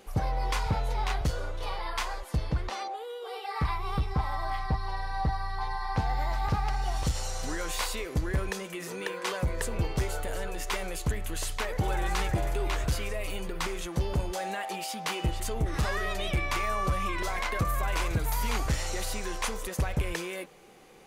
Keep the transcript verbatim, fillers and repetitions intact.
Real shit, real niggas need love too. A bitch to understand the streets, respect what a nigga do. She that individual, and when I eat, she get it too. Hold a nigga down when he locked up fighting a few. Yeah, she the truth, just like a head.